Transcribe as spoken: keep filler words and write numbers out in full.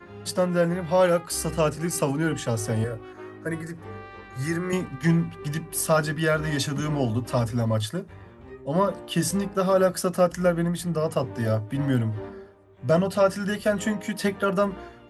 açıdan değerlendirip hala kısa tatili savunuyorum şahsen ya. Hani gidip yirmi gün gidip sadece bir yerde yaşadığım oldu tatil amaçlı. Ama kesinlikle hala kısa tatiller benim için daha tatlı ya. Bilmiyorum. Ben o tatildeyken çünkü tekrardan